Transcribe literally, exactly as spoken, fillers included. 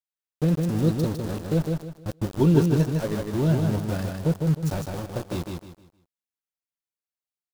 Nutzungsrechte hat die Bundesnetzagentur noch für einen kurzen Zeitraum vergeben.